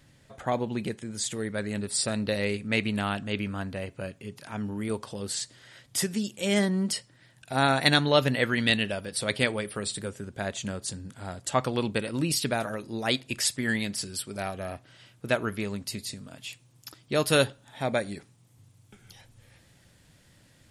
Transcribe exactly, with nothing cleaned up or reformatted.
Probably get through the story by the end of Sunday. Maybe not, maybe Monday, but it, I'm real close to the end. Uh, and I'm loving every minute of it, so I can't wait for us to go through the patch notes and uh, talk a little bit, at least about our light experiences without uh, without revealing too, too much. Yelta, how about you?